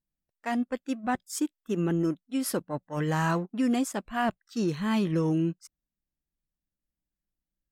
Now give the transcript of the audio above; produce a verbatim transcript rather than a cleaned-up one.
การปฏิบัติสิทธิมนุษย์อยู่สปป.ลาวอยู่ในสภาพขี้ห้ายลง